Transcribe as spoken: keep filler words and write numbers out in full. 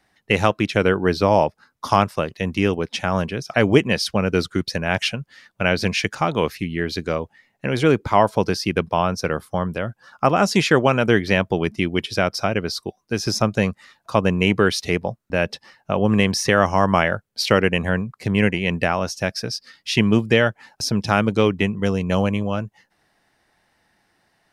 They help each other resolve conflict and deal with challenges. I witnessed one of those groups in action when I was in Chicago a few years ago, and it was really powerful to see the bonds that are formed there. I'll lastly share one other example with you, which is outside of a school. This is something called the Neighbors Table that a woman named Sarah Harmeyer started in her community in Dallas, Texas. She moved there some time ago, didn't really know anyone.